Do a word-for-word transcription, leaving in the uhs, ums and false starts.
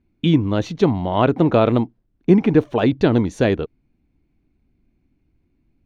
ഈ നശിച്ച മാരത്തൺ കാരണം എനിക്ക് എന്റെ ഫ്ലൈറ്റ് ആണ് മിസ് ആയത്.